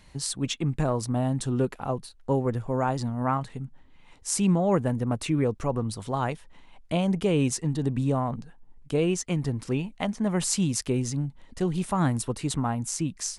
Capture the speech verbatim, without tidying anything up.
which impels man to look out over the horizon around him, see more than the material problems of life, and gaze into the beyond. Gaze intently and never cease gazing till he finds what his mind seeks.